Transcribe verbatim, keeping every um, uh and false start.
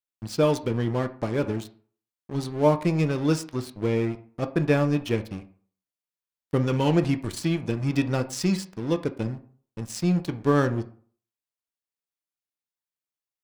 themselves been remarked by others, was walking in a listless way up and down the jetty. From the moment he perceived them, he did not cease to look at them, and seemed to burn with